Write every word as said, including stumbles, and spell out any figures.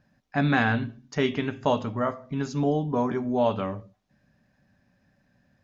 A man taking a photograph in a small body of water.